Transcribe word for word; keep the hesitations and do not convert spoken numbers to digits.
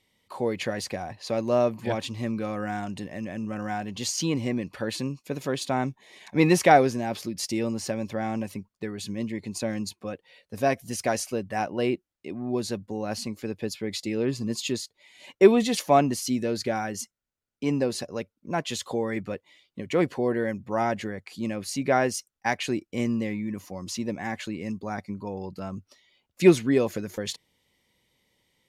Corey Trice guy. So I loved yeah. watching him go around and, and, and run around and just seeing him in person for the first time. I mean, this guy was an absolute steal in the seventh round. I think there were some injury concerns, but the fact that this guy slid that late, it was a blessing for the Pittsburgh Steelers. And it's just, it was just fun to see those guys in those, like, not just Corey, but, you know, Joey Porter and Broderick, you know, see guys actually in their uniform, see them actually in black and gold. Um, feels real for the first time.